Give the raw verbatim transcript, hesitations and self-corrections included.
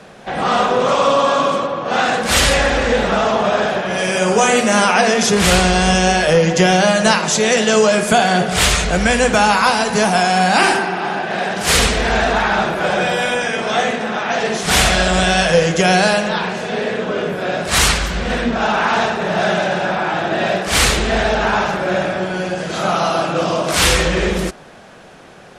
وين عشبه اجا نعش الوفا من بعدها وين عشبه اجا نعش الوفا من بعدها عليك يا العفو